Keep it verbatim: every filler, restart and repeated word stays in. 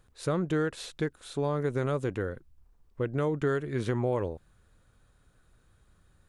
Some dirt sticks longer than other dirt, but no dirt is immortal.